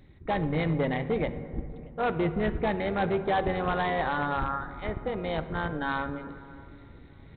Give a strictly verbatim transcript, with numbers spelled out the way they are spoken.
का नेम देना है, ठीक है। तो बिजनेस का नेम अभी क्या देने वाला है, आ, ऐसे मैं अपना नाम